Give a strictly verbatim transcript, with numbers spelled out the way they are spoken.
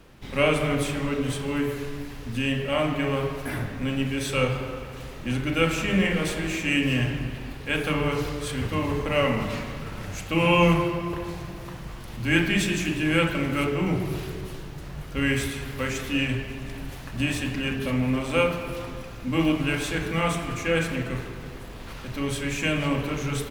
празднуют сегодня свой День Ангела на небесах. Из годовщины освящения этого святого храма, что в две тысячи девятом году, то есть почти десять лет тому назад, было для всех нас, участников этого священного торжества,